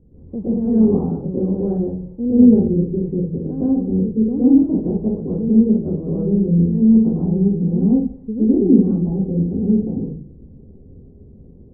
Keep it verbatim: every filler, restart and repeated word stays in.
If you're lost or any of these issues with the gut, and if you don't have a gut that's working, that's absorbing the nutrients, the vitamins, and minerals, you're really not benefiting from anything.